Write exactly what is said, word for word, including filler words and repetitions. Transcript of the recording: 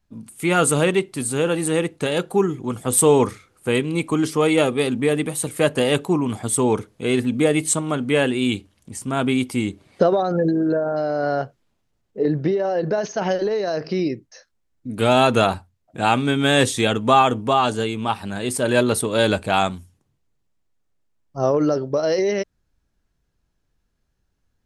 فيها ظاهرة الظاهرة دي ظاهرة تآكل وانحسار، فاهمني؟ كل شوية بي- البيئة دي بيحصل فيها تآكل وانحسار. إيه البيئة دي تسمى البيئة الإيه؟ اسمها بيئة إيه؟ طبعا ال- البيئة البيئة الساحلية أكيد. جدع يا عم. ماشي، أربعة أربعة زي ما احنا. اسأل يلا سؤالك يا عم. هقول لك بقى إيه